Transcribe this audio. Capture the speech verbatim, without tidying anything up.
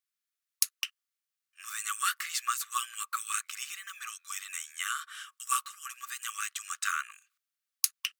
Muthenya wa Christmas wa mwaka wa ngiri igĩrĩ na mĩrongo ĩrĩ na inya ugakorwo uri muthenya wa Jumatano.